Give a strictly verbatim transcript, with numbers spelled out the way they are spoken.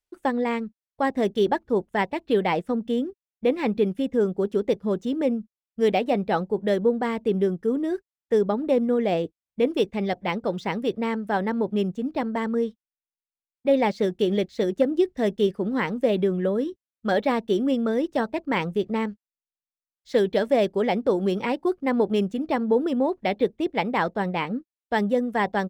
Văn Lang, qua thời kỳ Bắc thuộc và các triều đại phong kiến, đến hành trình phi thường của Chủ tịch Hồ Chí Minh, người đã dành trọn cuộc đời bôn ba tìm đường cứu nước, từ bóng đêm nô lệ, đến việc thành lập Đảng Cộng sản Việt Nam vào năm một nghìn chín trăm ba mươi. Đây là sự kiện lịch sử chấm dứt thời kỳ khủng hoảng về đường lối, mở ra kỷ nguyên mới cho cách mạng Việt Nam. Sự trở về của lãnh tụ Nguyễn Ái Quốc năm một nghìn chín trăm bốn mươi mốt đã trực tiếp lãnh đạo toàn đảng, toàn dân và toàn